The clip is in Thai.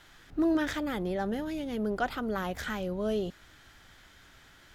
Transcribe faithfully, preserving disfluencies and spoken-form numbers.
มึงมาขนาดนี้แล้วไม่ว่ายังไงมึงก็ทำร้ายใครเว้ย